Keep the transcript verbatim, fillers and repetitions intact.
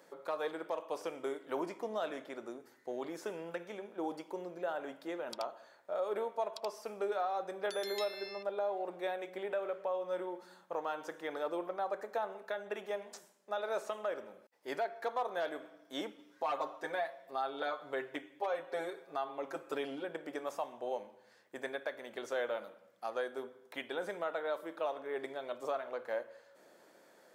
കഥയിലൊരു purpose ഉണ്ട്. ലോജിക്കൊന്നും ആലോചിക്കരുത്. Police ഉണ്ടെങ്കിലും ലോജിക്കൊന്നും ഇതിൽ ആലോചിക്കേ വേണ്ട. ഒരു പർപ്പസ് ഉണ്ട്. അതിൻ്റെ ഇടയിൽ വരുന്ന നല്ല ഓർഗാനിക്കലി ഡെവലപ്പ് ആവുന്ന ഒരു റൊമാൻസ് ഒക്കെയാണ്. അതുകൊണ്ട് തന്നെ അതൊക്കെ കണ്ടിരിക്കാൻ നല്ല രസമുണ്ടായിരുന്നു. ഇതൊക്കെ പറഞ്ഞാലും ഈ പടത്തിനെ നല്ല വെടിപ്പായിട്ട് നമ്മൾക്ക് ത്രില്ലടിപ്പിക്കുന്ന സംഭവം ഇതിന്റെ ടെക്നിക്കൽ സൈഡാണ്. അതായത് കിടിലൻ സിനിമാറ്റോഗ്രാഫി, കളർ ഗ്രേഡിങ്, അങ്ങനത്തെ സാധനങ്ങളൊക്കെ